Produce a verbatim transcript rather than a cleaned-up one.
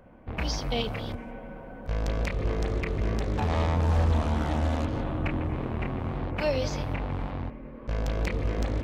Who's the baby? Where is he?